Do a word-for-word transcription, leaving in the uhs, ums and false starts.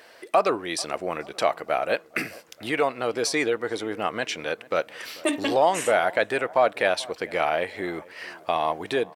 The other reason I've wanted to talk about it, you don't know this either because we've not mentioned it, but long back I did a podcast with a guy who uh, we did